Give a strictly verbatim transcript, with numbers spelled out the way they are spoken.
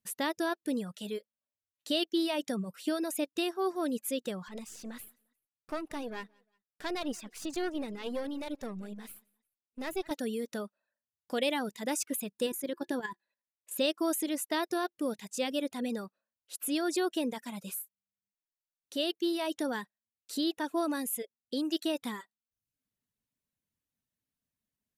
スタートアップにおける ケーピーアイ と目標の設定方法についてお話しします。今回はかなり杓子定規な内容になると思います。なぜかというと、これらを正しく設定することは、成功するスタートアップを立ち上げるための必要条件だからです。ケーピーアイ とは、キーパフォーマンスインディケーター。